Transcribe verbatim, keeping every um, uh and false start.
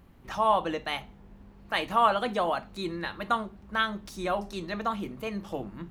ท่อไปเลยไปใส่ท่อแล้วก็หยอดกินอ่ะไม่ต้องนั่งเคี้ยวกินจะไม่ต้องเห็นเส้นผม